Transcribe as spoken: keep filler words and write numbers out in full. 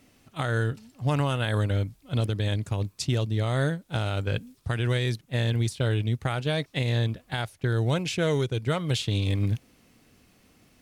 Our Juan Juan and I were in a, another band called T L D R uh, that parted ways, and we started a new project. And after one show with a drum machine,